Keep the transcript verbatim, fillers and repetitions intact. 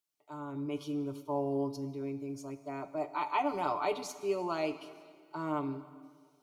um, making the folds and doing things like that. But I, I don't know. I just feel like um,